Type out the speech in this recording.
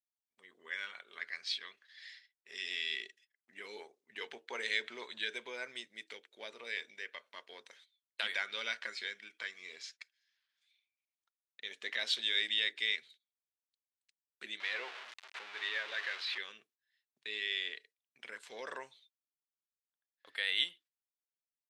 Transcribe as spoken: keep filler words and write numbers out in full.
Muy buena la, la canción. Eh, yo, yo, pues, por ejemplo, yo te puedo dar mi, mi top cuatro de, de pa- papota, Está bien. quitando las canciones del Tiny Desk. En este caso, yo diría que primero pondría la canción de Reforro. Ok.